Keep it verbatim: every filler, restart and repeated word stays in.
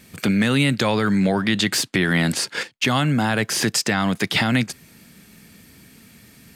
With the million dollar mortgage experience, John Maddox sits down with accounting